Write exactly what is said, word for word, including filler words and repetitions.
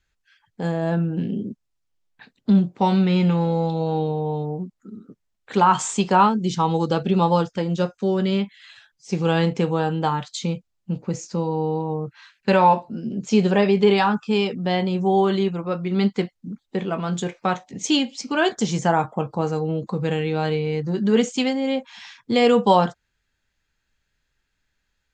ehm, un po' meno classica, diciamo da prima volta in Giappone, sicuramente puoi andarci in questo, però mh, sì, dovrai vedere anche bene i voli, probabilmente per la maggior parte. Sì, sicuramente ci sarà qualcosa comunque per arrivare. dov- dovresti vedere gli aeroporti.